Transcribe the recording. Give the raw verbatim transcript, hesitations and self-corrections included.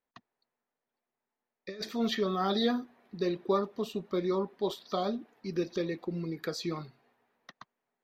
Es funcionaria del Cuerpo Superior Postal y de Telecomunicación.